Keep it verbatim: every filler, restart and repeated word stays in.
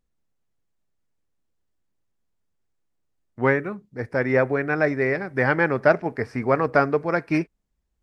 Bueno, estaría buena la idea. Déjame anotar porque sigo anotando por aquí.